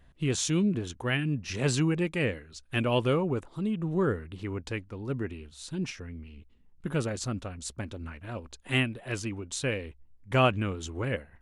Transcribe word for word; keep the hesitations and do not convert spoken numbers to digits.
He assumed his grand Jesuitic airs, and although with honeyed word he would take the liberty of censuring me, because I sometimes spent a night out, and, as he would say, God knows where,